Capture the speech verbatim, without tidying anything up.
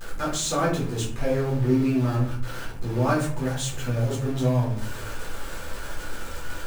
At sight of this pale, bleeding man, the wife grasped her husband's arm.